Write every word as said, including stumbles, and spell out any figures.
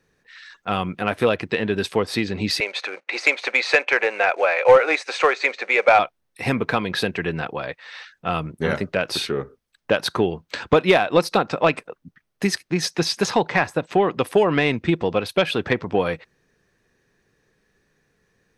Um, and I feel like at the end of this fourth season, he seems to he seems to be centered in that way, or at least the story seems to be about him becoming centered in that way. Um, yeah, and I think that's sure. that's cool. But yeah, let's not t- like these these this this whole cast, that four the four main people, but especially Paperboy.